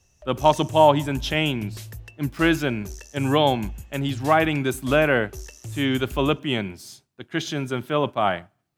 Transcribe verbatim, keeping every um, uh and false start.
The Apostle Paul, he's in chains, in prison in Rome, and he's writing this letter to the Philippians, the Christians in Philippi.